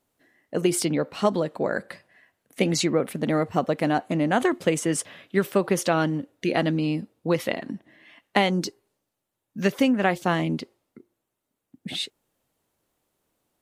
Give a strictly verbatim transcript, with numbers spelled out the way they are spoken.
at least in your public work, things you wrote for the New Republic and, uh, and in other places, you're focused on the enemy within. And the thing that I find